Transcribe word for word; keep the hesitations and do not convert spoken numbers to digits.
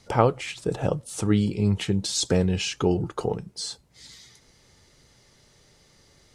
pouch that held three ancient Spanish gold coins.